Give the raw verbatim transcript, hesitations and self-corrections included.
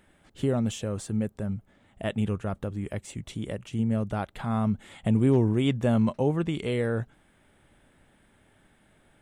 here on the show, submit them at needledropwxut at gmail dot com, and we will read them over the air